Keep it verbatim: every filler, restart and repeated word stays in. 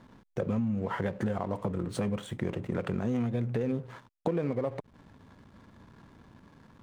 تمام، وحاجات ليها علاقه بالسايبر سيكيورتي. لكن اي مجال تاني، كل المجالات